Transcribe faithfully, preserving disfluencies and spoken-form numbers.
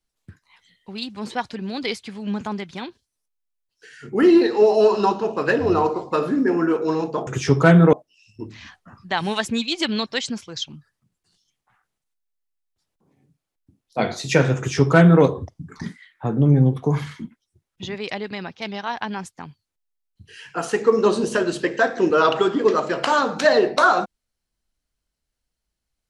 Oui, bonsoir tout le monde. Est-ce que vous m'entendez bien? Oui, on, on entend Павел, on l'a encore pas vu, mais on le, on l'entend. Включу камеру. Да, мы вас не видим, но точно слышим. Так, сейчас я включу камеру. Одну минутку. Je vais allumer ma caméra un instant. Ah, c'est comme dans une salle de spectacle, on doit applaudir, on doit faire Pavel, Pavel.